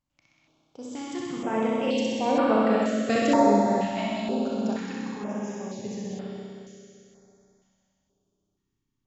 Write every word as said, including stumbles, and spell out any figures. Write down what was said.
The center provided aid for workers, better order, and more conducted courses for visitors.